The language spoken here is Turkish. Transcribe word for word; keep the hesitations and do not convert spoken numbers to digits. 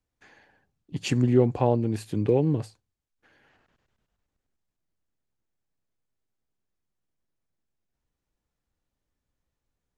iki milyon pound'un üstünde olmaz.